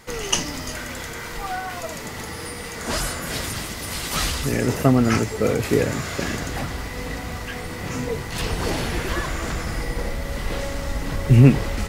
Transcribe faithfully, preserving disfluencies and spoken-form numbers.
Yeah, there's someone in this bush, yeah.